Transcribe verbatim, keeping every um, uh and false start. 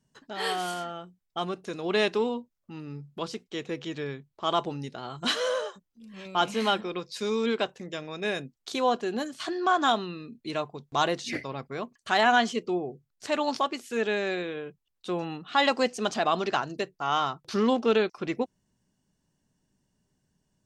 아 아무튼 올해도 음 멋있게 되기를 바라봅니다. 네. 마지막으로 줄 같은 경우는 키워드는 산만함이라고 말해 주셨더라고요. 다양한 시도, 새로운 서비스를 좀 하려고 했지만 잘 마무리가 안 됐다. 블로그를 그리고